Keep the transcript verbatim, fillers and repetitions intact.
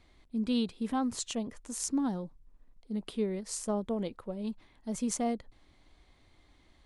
Indeed, he found strength to smile, in a curious, sardonic way, as he said,